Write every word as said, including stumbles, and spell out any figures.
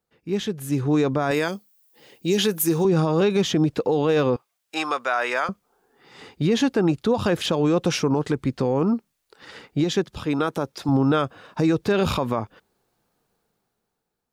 יש את זיהוי הבעיה, יש את זיהוי הרגע שמתעורר עם הבעיה, יש את הניתוח האפשרויות השונות לפתרון, יש את בחינת התמונה היותר רחבה,